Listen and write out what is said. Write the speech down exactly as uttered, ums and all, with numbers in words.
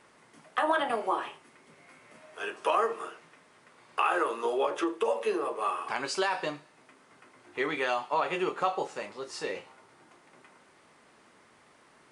I want to know why. My department? I don't know what you're talking about. Time to slap him. Here we go. Oh, I can do a couple things. Let's see.